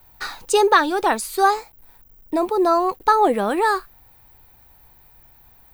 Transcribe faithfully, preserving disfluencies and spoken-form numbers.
肩膀有点酸，能不能帮我揉揉？